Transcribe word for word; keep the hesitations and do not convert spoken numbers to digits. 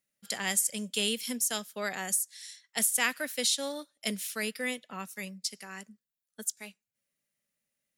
us and gave himself for us, a sacrificial and fragrant offering to God. Let's pray.